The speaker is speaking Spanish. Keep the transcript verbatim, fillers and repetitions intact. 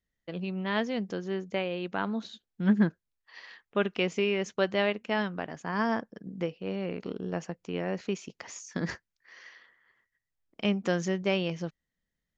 del gimnasio, entonces de ahí vamos. Porque sí, después de haber quedado embarazada, dejé las actividades físicas. Entonces de ahí eso.